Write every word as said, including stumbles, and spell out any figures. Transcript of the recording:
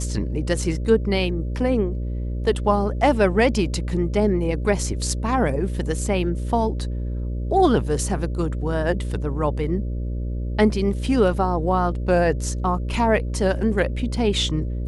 constantly does his good name cling, that while ever ready to condemn the aggressive sparrow for the same fault, all of us have a good word for the robin, and in few of our wild birds are character and reputation